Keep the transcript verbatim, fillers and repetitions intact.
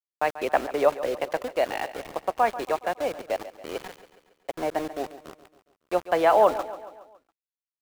kaikki tämmöisiä johtajia, jotka kykenevät siihen, koska kaikki johtajat ei kykene siihen. Että meitä niin kuin johtajia on